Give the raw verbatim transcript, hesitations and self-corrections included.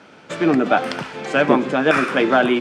Spin on the back. So everyone, everyone's played rally.